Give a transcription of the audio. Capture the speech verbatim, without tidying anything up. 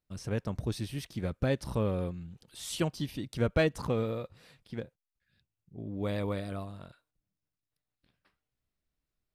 Ça va être un processus qui va pas être euh, scientifique, qui va pas être, euh, qui va. Ouais, ouais. Alors,